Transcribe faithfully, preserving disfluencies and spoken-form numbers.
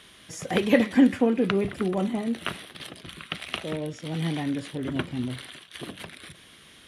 I get a control to do it through one hand, because one hand I'm just holding a camera.